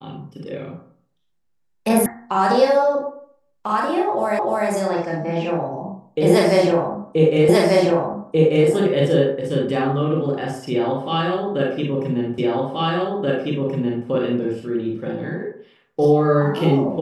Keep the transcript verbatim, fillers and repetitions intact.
um, to do. Is audio audio or or is it like a visual? It's, is it visual? It is. Is it visual? It is like it's a it's a downloadable S T L file that people can then T L file that people can then put in their three D printer or can oh.